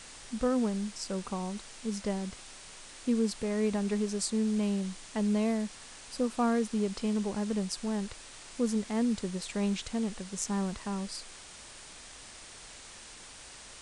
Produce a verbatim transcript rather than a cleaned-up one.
Berwin, so-called, is dead. He was buried under his assumed name, and there, so far as the obtainable evidence went, was an end to the strange tenant of the silent house.